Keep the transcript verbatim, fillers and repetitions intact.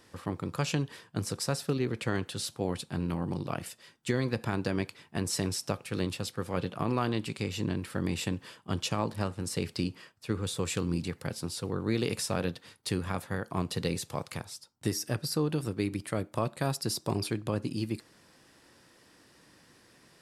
from concussion and successfully returned to sport and normal life during the pandemic, and since Doctor Lynch has provided online education and information on child health and safety through her social media presence. So we're really excited to have her on today's podcast. This episode of the Baby Tribe podcast is sponsored by the Evie